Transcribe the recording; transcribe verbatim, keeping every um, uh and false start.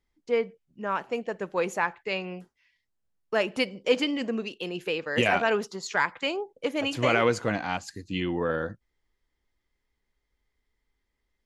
did not think that the voice acting like did it didn't do the movie any favors. Yeah. I thought it was distracting, if anything. That's what I was going to ask if you were